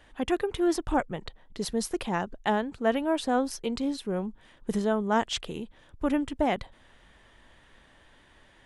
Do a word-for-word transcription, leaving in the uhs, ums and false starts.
I took him to his apartment, dismissed the cab, and, letting ourselves into his room with his own latch-key, put him to bed.